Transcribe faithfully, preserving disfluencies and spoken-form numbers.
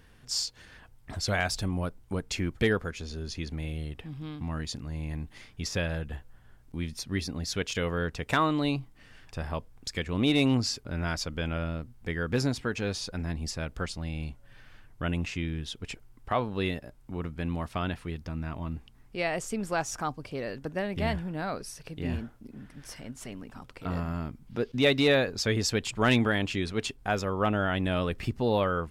It's, so I asked him what, what two bigger purchases he's made mm-hmm. more recently, and he said, we've recently switched over to Calendly to help schedule meetings, and that's been a bigger business purchase. And then he said, personally, running shoes, which probably would have been more fun if we had done that one. Yeah, it seems less complicated. But then again, yeah. who knows? It could yeah. be insanely complicated. Uh, but the idea, so he switched running brand shoes, which as a runner, I know like people are